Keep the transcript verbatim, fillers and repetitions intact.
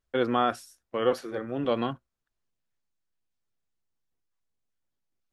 mujeres más poderosas del mundo, ¿no?